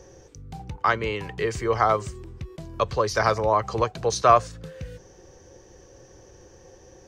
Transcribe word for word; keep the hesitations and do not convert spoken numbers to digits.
I mean, if you have a place that has a lot of collectible stuff,